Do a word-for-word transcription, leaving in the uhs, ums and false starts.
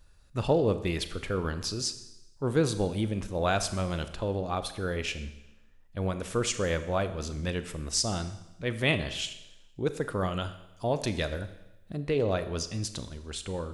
The whole of these protuberances were visible even to the last moment of total obscuration, and when the first ray of light was emitted from the sun, they vanished with the corona altogether, and daylight was instantly restored.